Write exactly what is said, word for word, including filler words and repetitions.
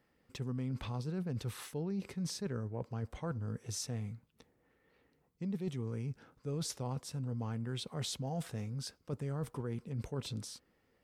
to remain positive and to fully consider what my partner is saying. Individually, those thoughts and reminders are small things, but they are of great importance.